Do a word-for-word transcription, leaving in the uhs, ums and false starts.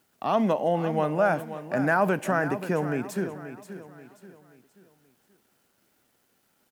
I'm the only I'm one the left, only one left, and now they're trying, and now to, they're kill trying to kill me too.